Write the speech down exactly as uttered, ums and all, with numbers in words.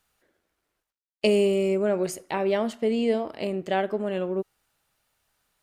Eh, bueno, pues habíamos pedido entrar como en el grupo